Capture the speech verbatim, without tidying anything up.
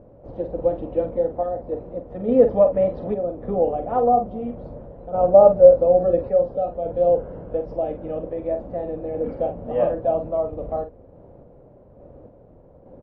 It's just a bunch of junkyard parts. It, it, to me, it's what makes wheeling cool. Like, I love Jeeps, and I love the, the over-the-kill stuff I built that's like, you know, the big S ten in there that's got one hundred thousand dollars of the parts.